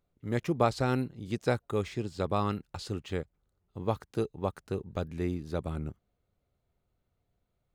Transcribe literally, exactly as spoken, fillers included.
مےٚ چھُ باسان ییٖژاہ کٲشِر زبان اَصٕل چھےٚ وقتہٕ وقتہٕ بدلے زبانہٕ۔